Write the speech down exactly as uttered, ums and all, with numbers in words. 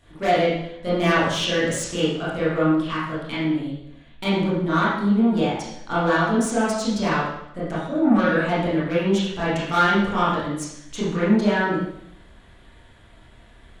dreaded the now assured escape of their Roman Catholic enemy, and would not even yet allow themselves to doubt that the whole murder had been arranged by divine providence to bring down